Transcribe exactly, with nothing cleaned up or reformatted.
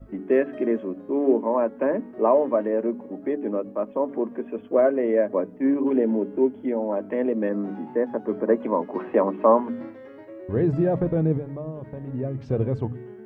les tests que les autos auront atteints, là, on va les regrouper d'une autre façon pour que ce soit les voitures ou les motos qui ont atteint les mêmes vitesses à peu près qui vont courser ensemble. Race D F est un événement familial qui s'adresse aux